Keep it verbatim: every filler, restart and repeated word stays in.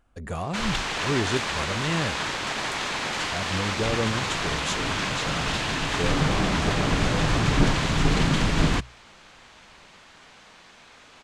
A god, or is it but a man? Have no doubt on that score, sir.